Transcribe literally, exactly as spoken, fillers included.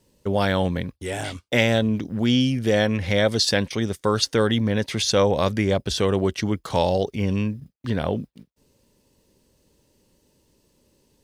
to Wyoming. Yeah. And we then have essentially the first thirty minutes or so of the episode of what you would call in, you know,